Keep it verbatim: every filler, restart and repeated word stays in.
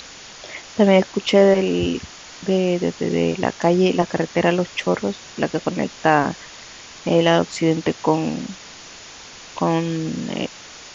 También escuché del, de, de, de, de la calle, la carretera Los Chorros, la que conecta el occidente con, con eh,